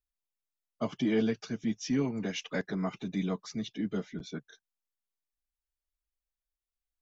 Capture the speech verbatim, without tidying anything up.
Auch die Elektrifizierung der Strecke machte die Loks nicht überflüssig.